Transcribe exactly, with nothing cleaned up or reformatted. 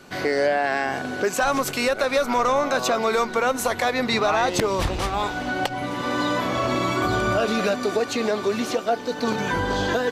Pensábamos que ya te habías moronga, Changoleón, pero andas acá bien vivaracho. Ay, ¿cómo no? Arigato, guachinangolicia, gato, tu.